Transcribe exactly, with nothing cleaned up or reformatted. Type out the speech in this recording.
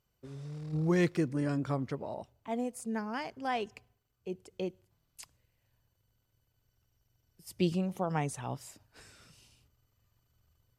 wickedly uncomfortable. And it's not like it, it, speaking for myself,